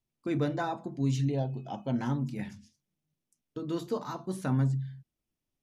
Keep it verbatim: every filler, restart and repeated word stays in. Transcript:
कोई बंदा आपको पूछ लिया आपका नाम क्या है, तो दोस्तों आप उस समझ